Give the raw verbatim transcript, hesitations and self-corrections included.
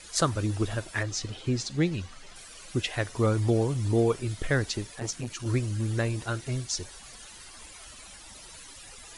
somebody would have answered his ringing, which had grown more and more imperative as each ring remained unanswered.